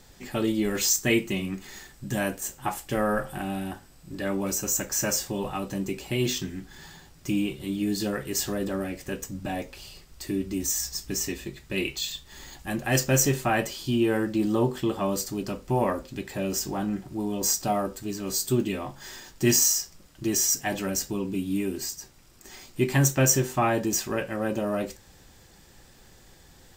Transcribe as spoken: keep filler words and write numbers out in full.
Basically, you're stating that after uh, there was a successful authentication, the user is redirected back to this specific page. And I specified here the localhost with a port, because when we will start Visual Studio, this, this address will be used. You can specify this re redirect